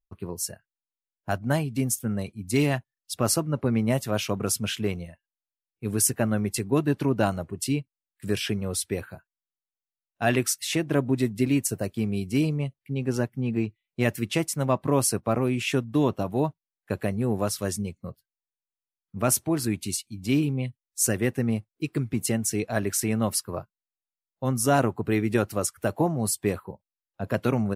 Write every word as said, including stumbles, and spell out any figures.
сталкивался. Одна единственная идея способна поменять ваш образ мышления, и вы сэкономите годы труда на пути к вершине успеха. Алекс щедро будет делиться такими идеями, книга за книгой, и отвечать на вопросы порой еще до того, как они у вас возникнут. Воспользуйтесь идеями, советами и компетенцией Алекса Яновского. Он за руку приведет вас к такому успеху, о котором вы